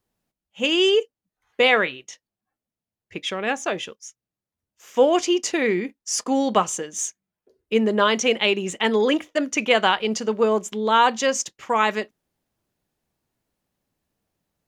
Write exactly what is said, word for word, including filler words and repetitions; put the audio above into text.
He buried, picture on our socials, forty-two school buses in the nineteen eighties and linked them together into the world's largest private